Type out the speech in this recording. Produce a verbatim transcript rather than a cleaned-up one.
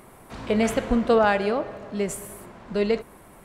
En este punto vario les doy lectura